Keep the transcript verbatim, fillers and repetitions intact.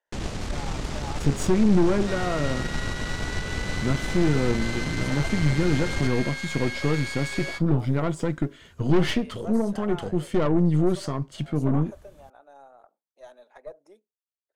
Cette série de Noël là euh, m'a fait, euh, m'a fait du bien déjà parce qu'on est reparti sur autre chose et c'est assez cool. En général, c'est vrai que rusher trop longtemps les trophées à haut niveau, c'est un petit peu relou.